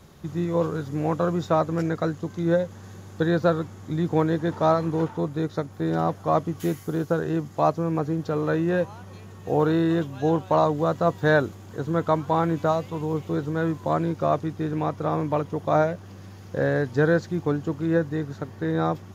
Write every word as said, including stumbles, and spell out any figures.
थी और इस मोटर भी साथ में निकल चुकी है। प्रेशर लीक होने के कारण दोस्तों देख सकते हैं आप काफ़ी तेज प्रेशर, एक पास में मशीन चल रही है और ये एक बोर्ड पड़ा हुआ था फेल, इसमें कम पानी था तो दोस्तों इसमें भी पानी काफ़ी तेज़ मात्रा में बढ़ चुका है। जेरेस की खुल चुकी है, देख सकते हैं आप।